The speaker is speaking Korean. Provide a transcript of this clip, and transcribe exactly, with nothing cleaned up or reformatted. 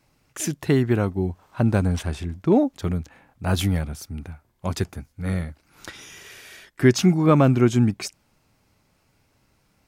믹스테이프라고 한다는 사실도 저는 나중에 알았습니다. 어쨌든 네, 그 친구가 만들어준 믹스